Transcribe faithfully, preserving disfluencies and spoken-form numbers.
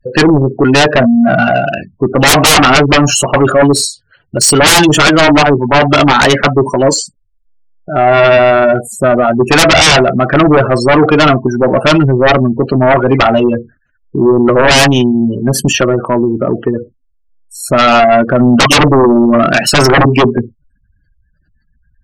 ترم في الكليه كان كنت بقعد بقى مع ناس بقى مش صحابي خالص، بس اللي هو يعني مش عايز اقعد لوحدي فبقعد بقى مع اي حد وخلاص. آه فبعد كده بقى لما كانوا بيهزروا كده انا ما كنتش ببقى فاهم الهزار من كتر ما هو غريب عليا، واللي هو يعني ناس مش شبهي خالص بقى وكده، فكان ده برضه احساس غريب جدا.